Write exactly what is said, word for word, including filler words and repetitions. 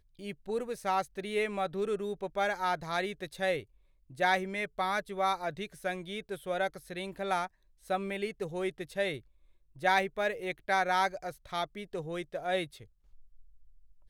ई पूर्व शास्त्रीय मधुर रूप पर आधारित छै जाहिमे पाँच वा अधिक सङ्गीत स्वरक शृङ्खला सम्मिलित होइत छै, जाहि पर एकटा राग स्थापित होइत अछि।